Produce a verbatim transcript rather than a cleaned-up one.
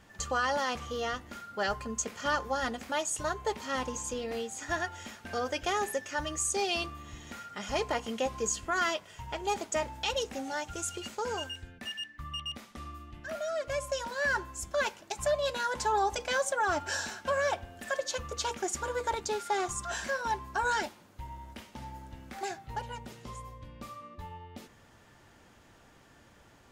Twilight here. Welcome to part one of my Slumber Party series. All the girls are coming soon. I hope I can get this right. I've never done anything like this before. Oh no, there's the alarm. Spike, it's only an hour till all the girls arrive. Alright, we've got to check the checklist. What do we got to do first? Oh, go on. Alright. Now, what do I put this?